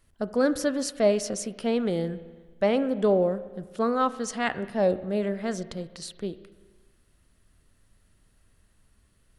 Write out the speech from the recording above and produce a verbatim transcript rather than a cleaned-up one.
A glimpse of his face as he came in, banged the door, and flung off his hat and coat made her hesitate to speak.